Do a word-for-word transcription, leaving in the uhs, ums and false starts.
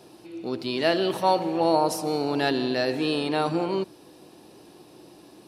قتل الخراصون الذين هم